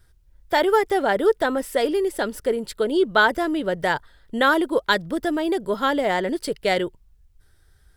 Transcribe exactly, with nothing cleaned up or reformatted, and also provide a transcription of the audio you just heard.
తరువాత వారు తమ శైలిని సంస్కరించుకొని బాదామి వద్ద నాలుగు అద్భుతమైన గుహాలయాలను చెక్కారు.